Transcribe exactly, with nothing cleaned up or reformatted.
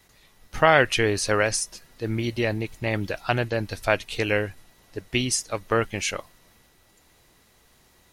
Prior to his arrest, the media nicknamed the unidentified killer "The Beast of Birkenshaw".